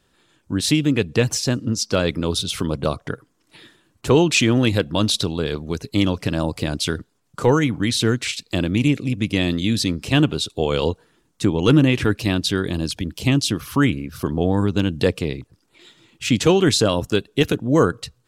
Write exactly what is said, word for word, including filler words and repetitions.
receiving a death sentence diagnosis from a doctor. Told she only had months to live with anal canal cancer, Corey researched and immediately began using cannabis oil to eliminate her cancer and has been cancer-free for more than a decade. She told herself that if it worked,